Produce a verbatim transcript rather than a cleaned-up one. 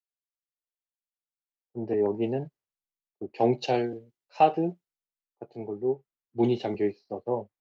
근데 여기는 그 경찰 카드 같은 걸로 문이 잠겨 있어서